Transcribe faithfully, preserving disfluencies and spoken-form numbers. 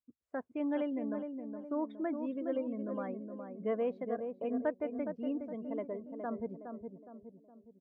സസ്യങ്ങളിൽ നിന്നും സൂക്ഷ്മജീവികളിൽ നിന്നുമായി ഗവേഷകർ എൺപത്തെട്ട് ജീൻ ശൃംഖലകൾ സംഭരിച്ചു.